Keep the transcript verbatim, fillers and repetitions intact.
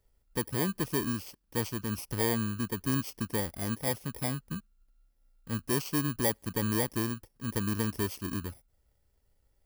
bekannt dafür ist, dass wir den Strom wieder günstiger einkaufen konnten und deswegen bleibt wieder mehr Geld in Familienkasse über.